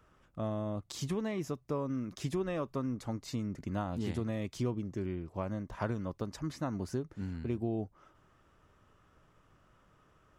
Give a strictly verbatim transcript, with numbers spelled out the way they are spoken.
어, 기존에 있었던, 기존의 어떤 정치인들이나 예. 기존의 기업인들과는 다른 어떤 참신한 모습, 음. 그리고